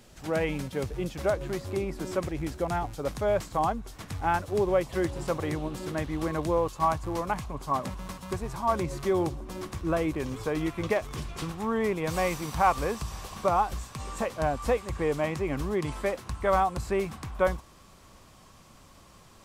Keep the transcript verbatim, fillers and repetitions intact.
Range of introductory skis for somebody who's gone out for the first time, and all the way through to somebody who wants to maybe win a world title or a national title, because it's highly skill laden, so you can get some really amazing paddlers, but te uh, technically amazing and really fit, go out on the sea, don't